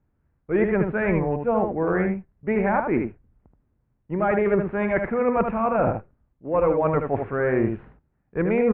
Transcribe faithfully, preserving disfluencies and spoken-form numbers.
Well, you can sing, well, don't worry, be happy. You might even sing Hakuna Matata. What a wonderful phrase. It means